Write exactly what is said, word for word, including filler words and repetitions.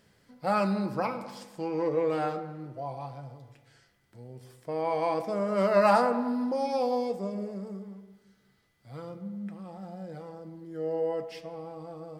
and wrathful and wild, both father and mother, and I am your child.